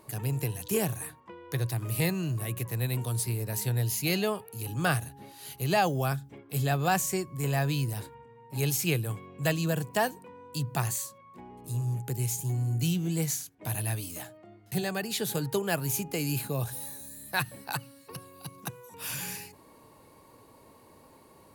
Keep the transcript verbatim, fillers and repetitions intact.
únicamente en la tierra. Pero también hay que tener en consideración el cielo y el mar. El agua es la base de la vida y el cielo da libertad y paz, imprescindibles para la vida. El amarillo soltó una risita y dijo...